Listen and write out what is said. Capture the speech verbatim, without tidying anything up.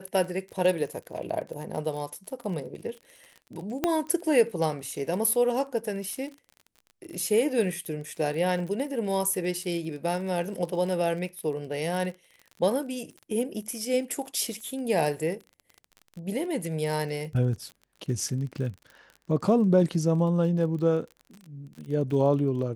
hatta direkt para bile takarlardı. Hani adam altın takamayabilir. Bu, bu mantıkla yapılan bir şeydi ama sonra hakikaten işi e, şeye dönüştürmüşler. Yani bu nedir muhasebe şeyi gibi, ben verdim o da bana vermek zorunda. Yani bana bir hem itici hem çok çirkin geldi. Bilemedim yani. Evet, kesinlikle. Bakalım, belki zamanla yine bu da ya doğal yollardan